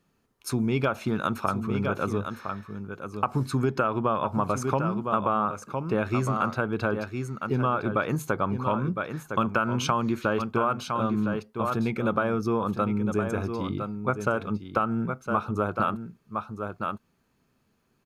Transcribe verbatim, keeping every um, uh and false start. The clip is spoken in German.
zu mega vielen Anfragen führen wird. Also Anfragen führen wird. Also ab und zu wird darüber auch mal was kommen, aber der Riesenanteil wird halt immer über Instagram kommen und dann schauen die vielleicht dort auf den Link in der Bio so und dann sehen sie halt die Website und dann machen sie halt eine Anfrage.